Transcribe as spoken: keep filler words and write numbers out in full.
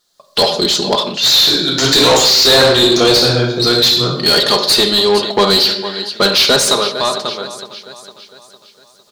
Doch, würde ich so machen. Das wird denen auch sehr im Leben weiterhelfen, sag ich mal. Ja, ich glaube zehn Millionen. Guck mal, wenn ich meine Schwester, mein Vater, mein